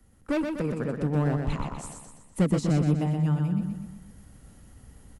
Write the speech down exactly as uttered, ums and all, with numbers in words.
Great favourite of the royal palace, said the Shaggy Man, yawning.